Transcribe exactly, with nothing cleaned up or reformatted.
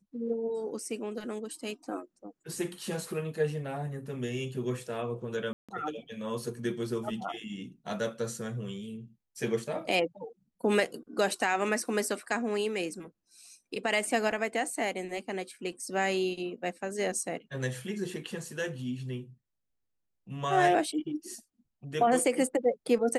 No, o segundo eu não gostei tanto. Eu sei que tinha as Crônicas de Nárnia também, que eu gostava quando era, quando era menor, só que depois eu vi que a adaptação é ruim. Você gostava? É, come- gostava, mas começou a ficar ruim mesmo. E parece que agora vai ter a série, né? Que a Netflix vai, vai fazer a série. A Netflix achei que tinha sido a Disney. Ah, Mas eu achei que pode depois. ser que você, que você